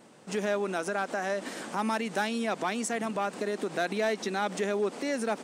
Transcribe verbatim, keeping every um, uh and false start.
जो है वो नज़र आता है। हमारी दाईं या बाईं साइड हम बात करें तो दरियाए चिनाब जो है वो तेज़ रफ्तार